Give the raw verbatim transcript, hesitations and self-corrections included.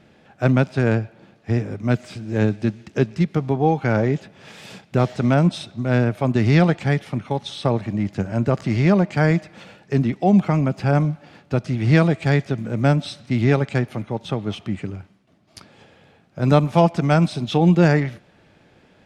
En met, uh, met uh, de, de diepe bewogenheid dat de mens uh, van de heerlijkheid van God zal genieten. En dat die heerlijkheid in die omgang met hem, dat die heerlijkheid, de mens die heerlijkheid van God zou weerspiegelen. En dan valt de mens in zonde. Hij